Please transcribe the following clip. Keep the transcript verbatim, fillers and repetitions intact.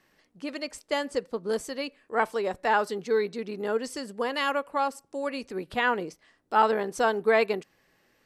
Given extensive publicity, roughly a thousand jury duty notices went out across forty-three counties. Father and son Greg and